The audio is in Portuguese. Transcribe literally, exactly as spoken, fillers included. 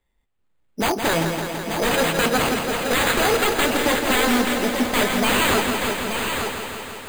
Não tem. Outras coisas, eu sei depois que eu como o que faz mal.